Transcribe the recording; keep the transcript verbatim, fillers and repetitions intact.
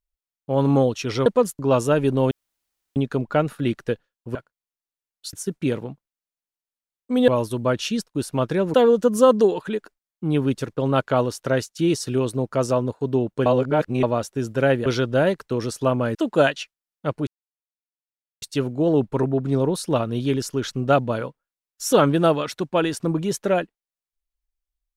Он молча жевал под глаза виновникам конфликта. С первым. Меня брал зубочистку и смотрел, ставил этот задохлик. Не вытерпел накала страстей, слезно указал на худого полога, гневастый здоровяк, ожидая, кто же сломает. Тукач. Опустив голову, пробубнил Руслан и еле слышно добавил. Сам виноват, что полез на магистраль.